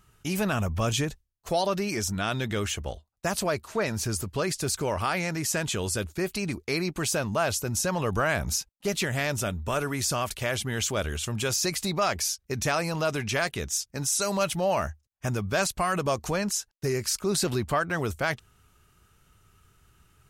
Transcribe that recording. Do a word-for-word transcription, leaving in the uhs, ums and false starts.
Even on a budget, quality is non-negotiable. That's why Quince is the place to score high-end essentials at fifty to eighty percent less than similar brands. Get your hands on buttery soft cashmere sweaters from just sixty bucks, Italian leather jackets, and so much more. And the best part about Quince, they exclusively partner with factories.